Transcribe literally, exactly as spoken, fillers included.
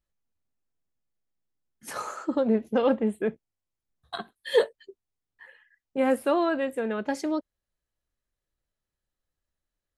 そうです、そうです。いや、そうですよね。私も